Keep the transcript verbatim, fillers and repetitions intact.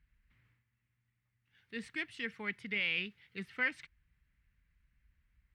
The scripture for today is First